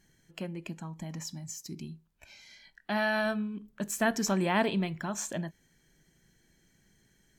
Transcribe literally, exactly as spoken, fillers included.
kende ik het al tijdens mijn studie. Um, het staat dus al jaren in mijn kast en het